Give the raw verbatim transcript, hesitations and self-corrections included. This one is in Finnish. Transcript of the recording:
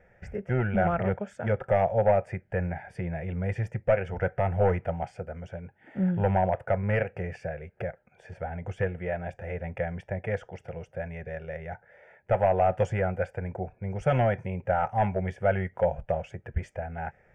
Kyllä, Marokossa. Jotka ovat sitten siinä ilmeisesti parisuhdettaan hoitamassa tämmöisen mm. lomamatkan merkeissä, eli siis vähän niin kuin selviää näistä heidän käymistään keskusteluista ja niin edelleen. Ja tavallaan tosiaan tästä, niin kuin, niin kuin sanoit, niin tämä ampumisvälykohtaus sitten pistää nämä